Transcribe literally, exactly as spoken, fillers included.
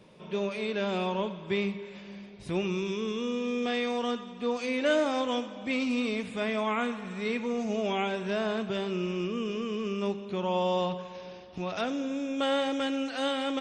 إلى ربه ثم يرد إلى ربه فيعذبه عذابا نكرا وأما من آمن